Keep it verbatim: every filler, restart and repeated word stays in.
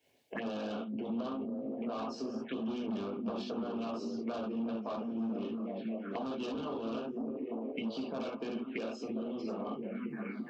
Ee, bundan rahatsızlık da duymuyor. Başkalarına rahatsızlık verdiğinde farkında değil. Ama genel olarak iki karakteri kıyasladığımız zaman